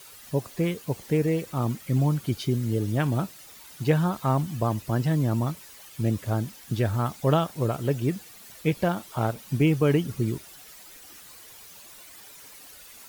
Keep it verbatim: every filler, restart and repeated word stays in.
ᱚᱠᱛᱮ ᱚᱠᱛᱮᱨᱮ ᱟᱢ ᱮᱢᱚᱱ ᱠᱤᱪᱷᱤᱢ ᱧᱮᱞ ᱧᱟᱢᱟ ᱡᱟᱦᱟᱸ ᱟᱢ ᱵᱟᱢ ᱯᱟᱸᱡᱟ ᱧᱟᱢᱟ, ᱢᱮᱱᱠᱷᱟᱱ ᱡᱟᱦᱟᱸ ᱚᱲᱟᱜ ᱚᱲᱟᱜ ᱞᱟᱹᱜᱤᱫ ᱮᱴᱟᱜ ᱟᱨ ᱵᱮᱵᱟᱹᱲᱤᱡ ᱦᱩᱭᱩᱜ᱾